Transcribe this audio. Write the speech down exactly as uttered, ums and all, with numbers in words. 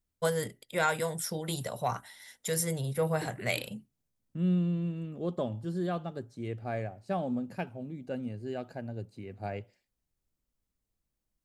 或者又要用出力的话，就是你就会很累。嗯，我懂，就是要那个节拍啦。像我们看红绿灯也是要看那个节拍。